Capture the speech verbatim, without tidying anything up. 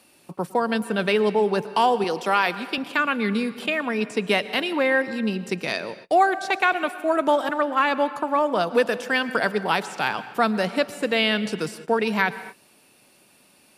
Performance and available with all-wheel drive, you can count on your new Camry to get anywhere you need to go. Or check out an affordable and reliable Corolla with a trim for every lifestyle, from the hip sedan to the sporty hatch.